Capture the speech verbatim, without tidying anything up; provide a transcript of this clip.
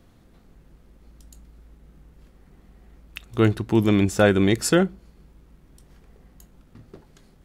I'm going to put them inside the mixer.